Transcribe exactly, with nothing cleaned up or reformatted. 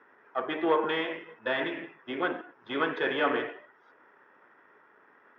अपितु अपने दैनिक जीवन जीवनचर्या में